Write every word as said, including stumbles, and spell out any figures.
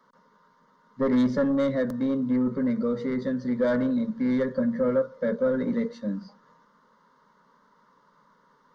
The reason may have been due to negotiations regarding imperial control of papal elections.